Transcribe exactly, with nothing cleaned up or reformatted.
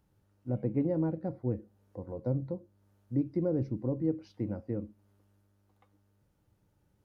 La pequeña marca fue, por lo tanto, víctima de su propia obstinación.